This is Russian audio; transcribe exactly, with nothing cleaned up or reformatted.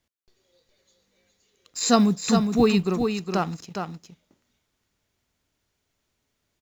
самый тупой игрок в танки